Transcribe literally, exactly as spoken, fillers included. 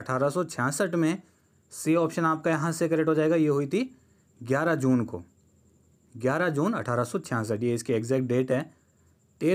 अठारह सौ छियासठ में सी ऑप्शन आपका यहाँ से करेक्ट हो जाएगा। ये हुई थी ग्यारह जून को, ग्यारह जून अठारह सौ छियासठ, ये इसकी एग्जैक्ट डेट है।